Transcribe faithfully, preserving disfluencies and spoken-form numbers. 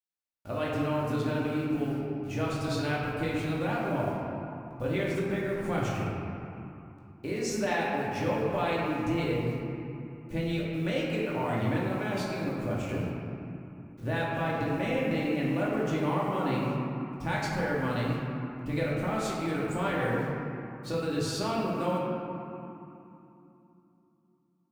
I'd like to know if there's going to be equal justice and application of that law. But here's the bigger question. Is that what Joe Biden did? Can you make an argument, I'm asking the question, that by demanding and leveraging our money, taxpayer money, to get a prosecutor fired so that his son would know